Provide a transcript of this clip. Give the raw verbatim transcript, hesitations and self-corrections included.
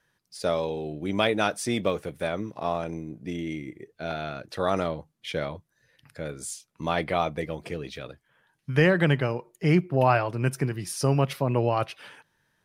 So we might not see both of them on the uh, Toronto show because, my God, they gonna kill each other. They're gonna go ape wild, and it's gonna be so much fun to watch.